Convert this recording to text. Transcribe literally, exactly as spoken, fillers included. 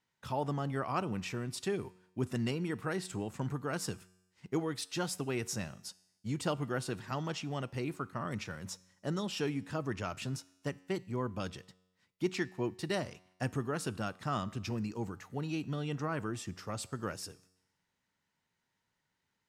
Call them on your auto insurance too, with the Name Your Price tool from Progressive. It works just the way it sounds. You tell Progressive how much you want to pay for car insurance, and they'll show you coverage options that fit your budget. Get your quote today at Progressive dot com to join the over twenty-eight million drivers who trust Progressive.